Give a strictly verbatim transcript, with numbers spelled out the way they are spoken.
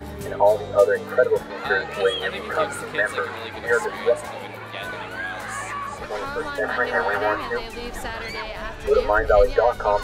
and all the other incredible features when you become a member. We are disrupting the twenty-first century, and we want you. Go to mind valley dot com